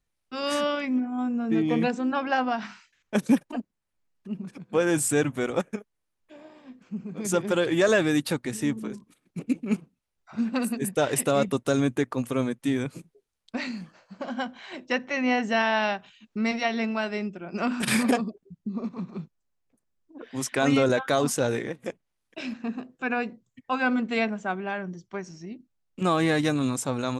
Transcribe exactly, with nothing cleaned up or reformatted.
Uy, no, no, no, con Sí, razón no hablaba. puede ser, pero, o sea, pero ya le había dicho que sí, pues. Está, estaba Y totalmente comprometido. ya tenías ya media lengua adentro, ¿no? Buscando Oye, la causa de... pero obviamente ya nos hablaron después, ¿o sí? No, ya, ya no nos hablamos.